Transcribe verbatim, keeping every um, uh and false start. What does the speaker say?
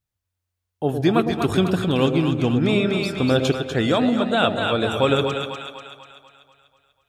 עובדים על פיתוחים טכנולוגיים דומים, זאת אומרת שכיום הוא מדע, אבל יכול להיות